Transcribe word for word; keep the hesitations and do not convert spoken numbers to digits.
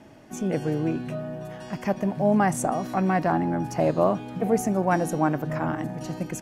every week. I cut them all myself on my dining room table. Every single one is a one of a kind, which I think is